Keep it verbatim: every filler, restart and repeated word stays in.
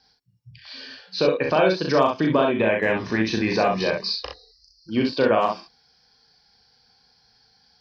So if I was to draw a free body diagram for each of these objects, you'd start off